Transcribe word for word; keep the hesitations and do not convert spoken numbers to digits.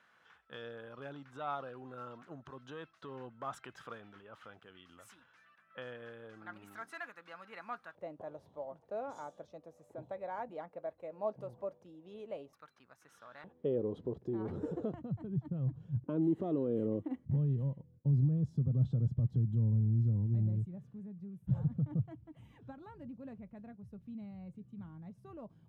eh, realizzare una, un progetto basket friendly a Francavilla. Sì. Un'amministrazione che dobbiamo dire molto attenta allo sport a trecentosessanta gradi, anche perché molto sportivi. Lei sportivo, assessore? Ero sportivo. Ah. Diciamo, anni fa lo ero. Poi ho, ho smesso per lasciare spazio ai giovani, diciamo. Quindi... Eh beh sì, la scusa è giusta. Parlando di quello che accadrà questo fine settimana, è solo